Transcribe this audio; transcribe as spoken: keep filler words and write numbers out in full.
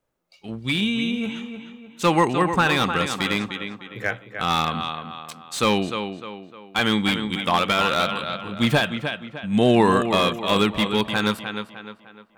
We so we're we're planning on breastfeeding. Okay. Um. So I mean we we thought about it. Uh, we've had we've had more of other people kind of